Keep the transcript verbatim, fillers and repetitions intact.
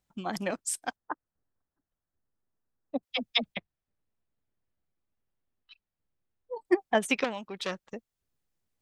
Manos. Así como escuchaste.